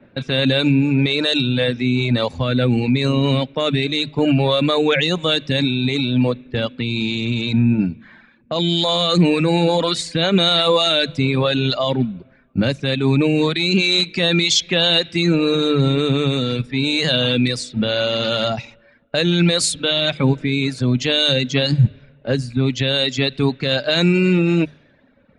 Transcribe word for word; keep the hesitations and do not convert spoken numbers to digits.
مثلا من الذين خلوا من قبلكم وموعظة للمتقين الله نور السماوات والأرض مثل نوره كمشكاة فيها مصباح المصباح في زجاجة الزجاجة كأن